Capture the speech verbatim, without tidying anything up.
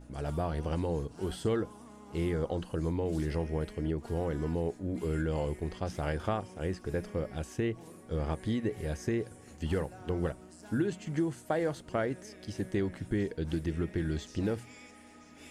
bah, la barre est vraiment euh, au sol, et euh, entre le moment où les gens vont être mis au courant et le moment où euh, leur contrat s'arrêtera, ça risque d'être assez euh, rapide et assez violent. Donc voilà, le studio Firesprite qui s'était occupé de développer le spin-off